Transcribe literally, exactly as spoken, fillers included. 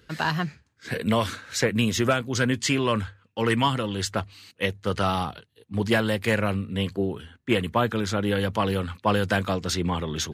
päähän. No se niin syvään kuin se nyt silloin oli mahdollista, että tota, mutta jälleen kerran niin kuin pieni paikallisradio ja paljon, paljon tämän kaltaisia mahdollisuuksia.